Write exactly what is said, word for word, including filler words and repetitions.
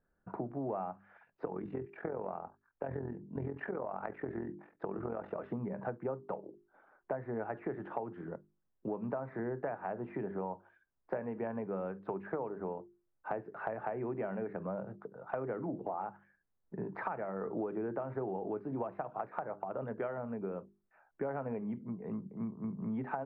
瀑布啊，走一些 trail 啊，但是那些 trail 啊还确实走的时候要小心点，它比较陡，但是还确实超值。我们当时带孩子去的时候，在那边那个走 trail 的时候，还还还有点那个什么，还有点路滑，呃，差点我觉得当时我我自己往下滑，差点滑到那边上那个边上那个泥泥泥泥泥滩。